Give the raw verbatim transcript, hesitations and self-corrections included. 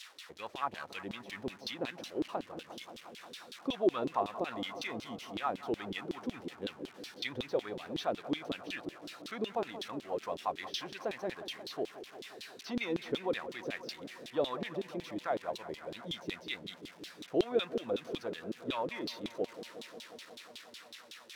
负责发展和人民群众极难筹判的问题。各部门把办理建议提案作为年度重点任务，形成较为完善的规范制度，推动办理成果转化为实实在在的举措。今年全国两会在即，要认真听取代表和委员意见建议，国务院部门负责人要列席获